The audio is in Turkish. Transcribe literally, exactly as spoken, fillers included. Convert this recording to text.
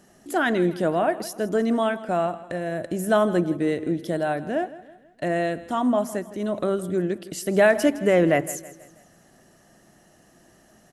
Bir tane ülke var işte Danimarka, e, İzlanda gibi ülkelerde e, tam bahsettiğin o özgürlük, işte gerçek devlet.